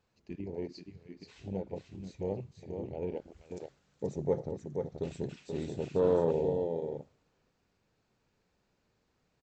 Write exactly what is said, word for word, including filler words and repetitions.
Te digo, es, es una construcción de madera, madera. Por supuesto, por supuesto. Entonces se hizo todo